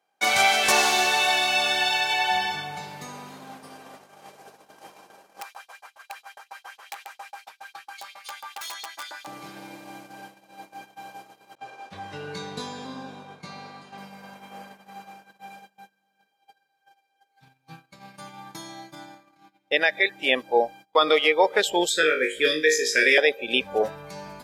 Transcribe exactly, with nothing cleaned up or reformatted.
En aquel tiempo, cuando llegó Jesús a la región de Cesarea de Filipo,